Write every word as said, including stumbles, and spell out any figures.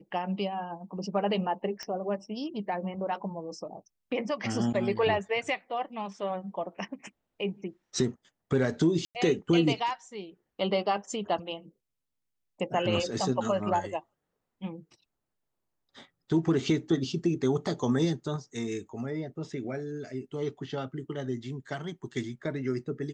cambia como si fuera de Matrix o algo así, y también dura como dos horas. Pienso que sus películas de ese actor no son cortas en sí. Sí, pero tú dijiste... El, tú el de Gatsby, el de Gatsby también, que sale, no, tampoco no, es larga. No, mm. Tú, por ejemplo, dijiste que te gusta comedia, entonces, eh, comedia, entonces igual, tú has escuchado películas de Jim Carrey, porque Jim Carrey, yo he visto películas